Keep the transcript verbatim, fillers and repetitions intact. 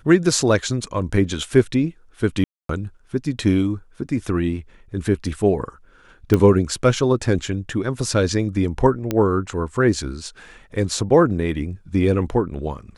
Read the selections on pages fifty, fifty-one, fifty-two, fifty-three, and fifty-four, devoting special attention to emphasizing the important words or phrases and subordinating the unimportant ones.